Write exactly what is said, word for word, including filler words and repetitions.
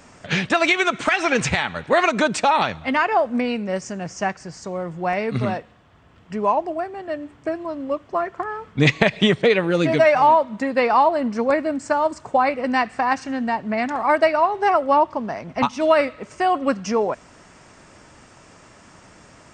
Like even the president's hammered. We're having a good time. And I don't mean this in a sexist sort of way, mm-hmm. but do all the women in Finland look like her? You made a really do good they point. All, do they all enjoy themselves quite in that fashion, in that manner? Are they all that welcoming and joy, uh, filled with joy?